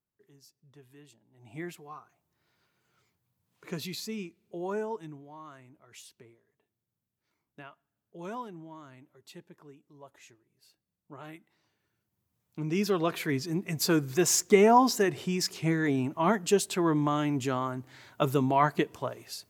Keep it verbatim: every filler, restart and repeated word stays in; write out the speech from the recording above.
is division. And here's why. Because you see, oil and wine are spared. Now, oil and wine are typically luxuries, right? And these are luxuries. And, and so the scales that he's carrying aren't just to remind John of the marketplace.